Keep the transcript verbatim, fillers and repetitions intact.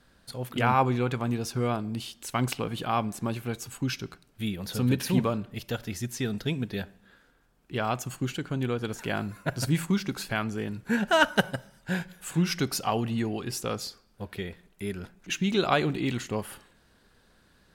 Ja, aber die Leute wollen dir das hören, nicht zwangsläufig abends, manche vielleicht zum Frühstück. Wie? Und zum Mitfiebern. Ich dachte, ich sitze hier und trinke mit dir. Ja, zum Frühstück hören die Leute das gern. Das ist wie Frühstücksfernsehen. Frühstücksaudio ist das. Okay, edel. Spiegelei und Edelstoff.